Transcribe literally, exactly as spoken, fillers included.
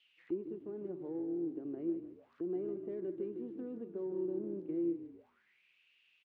Jesus, when you hold the mace, the mail tear the teachers through the golden gate.